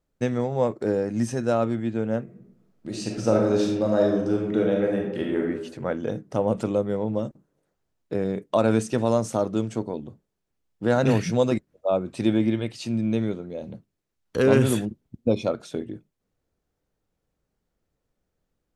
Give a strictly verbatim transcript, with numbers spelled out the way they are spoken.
Demiyorum ama e, lisede abi bir dönem işte kız arkadaşımdan ayrıldığım döneme denk geliyor büyük ihtimalle. Tam hatırlamıyorum ama e, arabeske falan sardığım çok oldu. Ve hani hoşuma da gitti abi. Tribe girmek için dinlemiyordum yani. Lan diyordum Evet. bunu da şarkı söylüyor.